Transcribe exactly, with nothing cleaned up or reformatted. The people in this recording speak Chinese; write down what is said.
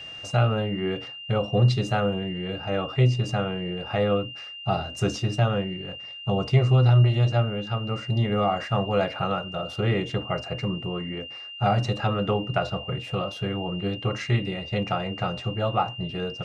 三文鱼，还有红鳍三文鱼，还有黑鳍三文鱼，还有啊、紫鳍三文鱼。啊，我听说他们这些三文鱼，他们都是逆流而上过来产卵的，所以这块儿才这么多鱼，啊而且他们都不打算回去了，所以我们就多吃一点，先长一长秋膘吧。你觉得怎么